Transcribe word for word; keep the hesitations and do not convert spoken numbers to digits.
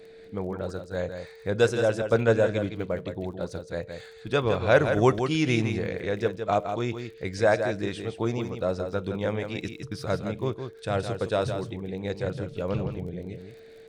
में वोट आ सकता है या दस हजार से पंद्रह हजार के बीच में पार्टी को वोट आ सकता है। तो जब हर वोट की रेंज है या जब आप कोई एग्जैक्ट इस देश में कोई नहीं बता सकता दुनिया में कि इस आदमी को चार सौ पचास वोट ही मिलेंगे या चार सौ इक्यावन वोट ही मिलेंगे,